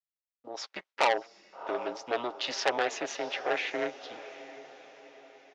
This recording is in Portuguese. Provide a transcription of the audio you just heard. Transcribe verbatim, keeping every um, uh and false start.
No hospital, pelo menos na notícia mais recente que eu achei aqui.